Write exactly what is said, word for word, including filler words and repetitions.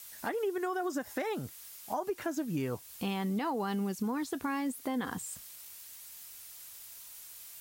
I didn't even know that was a thing. All because of you. And no one was more surprised than us.